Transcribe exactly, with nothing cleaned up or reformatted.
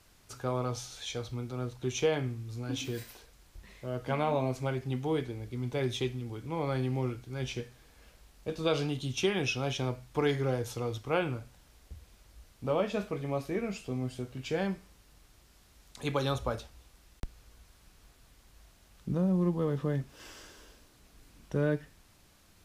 Сказал, раз сейчас мы интернет отключаем, значит, канал она смотреть не будет и на комментарии отвечать не будет. Ну, она не может, иначе это даже некий челлендж, иначе она проиграет сразу, правильно? Давай сейчас продемонстрируем, что мы все отключаем и пойдем спать. Да, вырубай Wi-Fi. Так.